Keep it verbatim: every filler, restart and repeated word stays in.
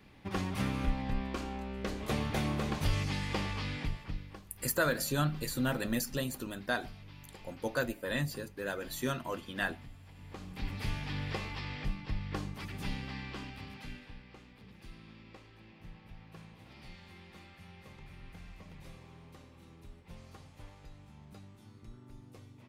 Esta versión es una remezcla instrumental, con pocas diferencias de la versión original.